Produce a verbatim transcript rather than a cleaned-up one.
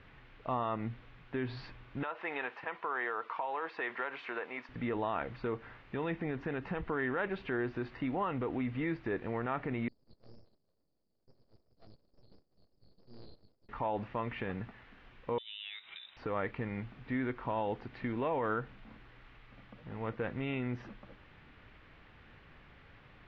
um, there's nothing in a temporary or a caller saved register that needs to be alive. So the only thing that's in a temporary register is this T one, but we've used it, and we're not going to use called function. So I can do the call to two lower, and what that means